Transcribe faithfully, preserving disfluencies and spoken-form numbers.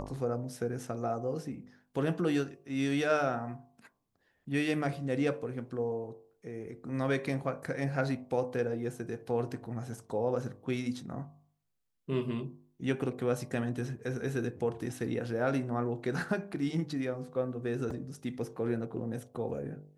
nosotros fuéramos seres alados y, por ejemplo, yo, yo ya, yo ya imaginaría, por ejemplo, eh, no ve que en, Jua- en Harry Potter hay ese deporte con las escobas, el Quidditch, ¿no? Ujú. Y yo creo que básicamente ese, ese- ese deporte sería real y no algo que da cringe, digamos, cuando ves a los tipos corriendo con una escoba, ¿ya?